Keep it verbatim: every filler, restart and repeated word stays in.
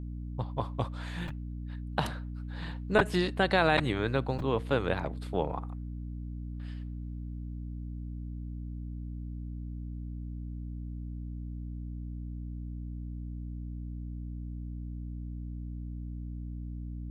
啊，那其实那看来你们的工作氛围还不错嘛。